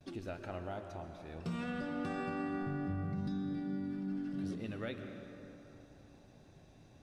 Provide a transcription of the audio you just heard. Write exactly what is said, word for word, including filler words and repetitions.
It gives that kind of ragtime feel. Because in a regular